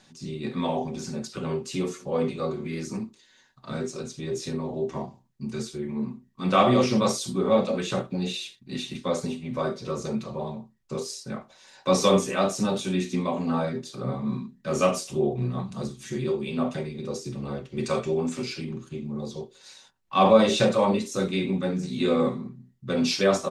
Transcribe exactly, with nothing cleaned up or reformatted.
die immer auch ein bisschen experimentierfreudiger gewesen, als, als wir jetzt hier in Europa. Und deswegen, und da habe ich auch schon was zu gehört, aber ich habe nicht, ich, ich weiß nicht, wie weit die da sind, aber das, ja. Was sonst Ärzte natürlich, die machen halt ähm, Ersatzdrogen, ne? Also für Heroinabhängige, dass die dann halt Methadon verschrieben kriegen oder so. Aber ich hätte auch nichts dagegen, wenn sie ihr, wenn schwerst